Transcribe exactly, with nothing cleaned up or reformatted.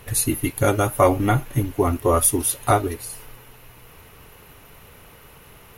Clasifica la fauna en cuanto a sus aves.